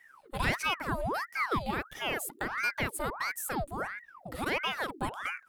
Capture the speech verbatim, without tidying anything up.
राजा भाऊनं तर आल्या खेस आणला त्याचा बॅग संपवून घरी बाहेर पडला